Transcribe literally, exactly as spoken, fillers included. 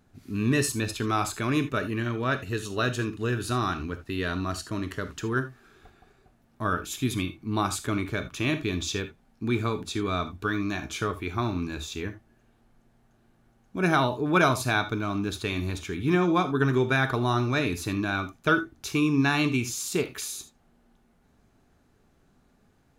miss Mister Mosconi, but you know what? His legend lives on with the uh, Mosconi Cup Tour, or excuse me, Mosconi Cup Championship. We hope to uh, bring that trophy home this year. What the hell? What else happened on this day in history? You know what? We're going to go back a long ways. In uh, thirteen ninety-six,